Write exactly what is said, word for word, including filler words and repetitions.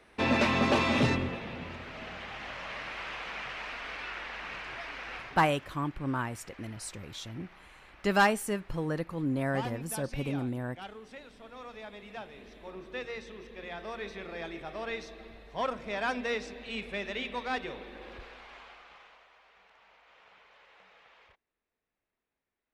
By a compromised administration, divisive political narratives are pitting America. Carrusel sonoro de habilidades, con ustedes sus creadores y realizadores, Jorge Arandes y Federico Gallo.